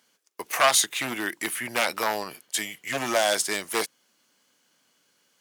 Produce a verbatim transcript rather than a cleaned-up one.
a prosecutor if you're not going to utilize the investigation.